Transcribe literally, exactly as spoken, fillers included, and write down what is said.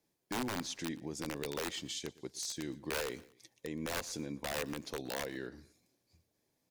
Newman Street was in a relationship with Sue Gray, a Nelson environmental lawyer.